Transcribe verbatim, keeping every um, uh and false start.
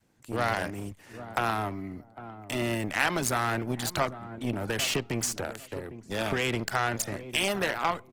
You right. know what I mean? Right. Um, and Amazon, we just talked, you know, they're shipping stuff, they're yeah. creating content, and they're out,